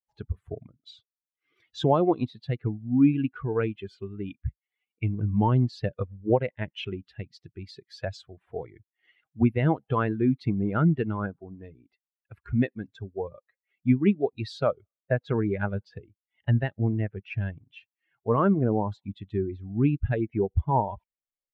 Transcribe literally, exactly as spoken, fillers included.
to performance. So I want you to take a really courageous leap in the mindset of what it actually takes to be successful for you, without diluting the undeniable need of commitment to work. You reap what you sow. That's a reality, and that will never change. What I'm going to ask you to do is repave your path